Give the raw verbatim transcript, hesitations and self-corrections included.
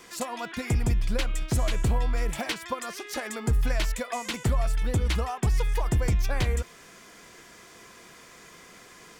Som at dele mit glem. Så er det på med et halsbånd, og så tal med min flaske om det godt spritet op, og så fuck hvad I taler.